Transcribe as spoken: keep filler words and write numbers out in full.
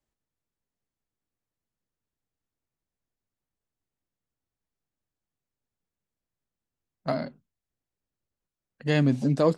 آه، جامد. انت قلت